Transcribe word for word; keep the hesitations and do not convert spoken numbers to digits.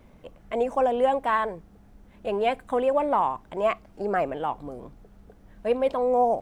อันนี้คนละเรื่องกันอย่างเงี้ยเขาเรียกว่าหลอกอันเนี้ยอีใหม่มันหลอกมึงเฮ้ยไม่ต้องโง่